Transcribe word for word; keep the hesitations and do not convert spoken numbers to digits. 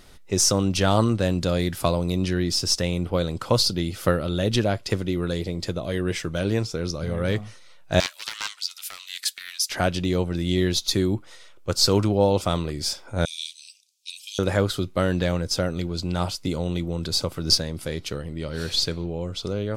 His son John then died following injuries sustained while in custody for alleged activity relating to the Irish Rebellion. So there's the I R A. Uh, other members of the family experienced tragedy over the years too, but so do all families. Uh, so the house was burned down. It certainly was not the only one to suffer the same fate during the Irish Civil War. So there you go.